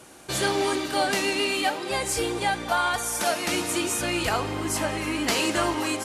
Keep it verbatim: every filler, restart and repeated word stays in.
做玩具有一千一百歲，只需有趣，你都會。